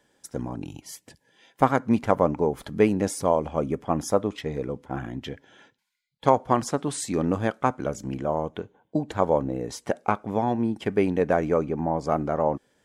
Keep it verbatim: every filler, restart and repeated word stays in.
ما نیست. فقط میتوان گفت بین سالهای پانصد و چهل و پنج تا پانصد و سی و نه قبل از میلاد او توانست اقوامی که بین دریای مازندران